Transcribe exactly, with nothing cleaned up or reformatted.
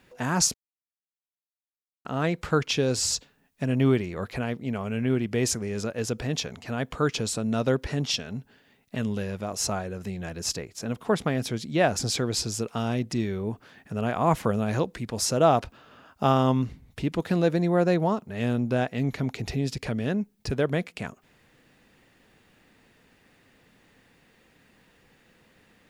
ask, I purchase an annuity, or can I, you know, an annuity basically is a, is a pension. Can I purchase another pension and live outside of the United States? And of course, my answer is yes. And services that I do and that I offer and that I help people set up, um, people can live anywhere they want, and that income continues to come in to their bank account.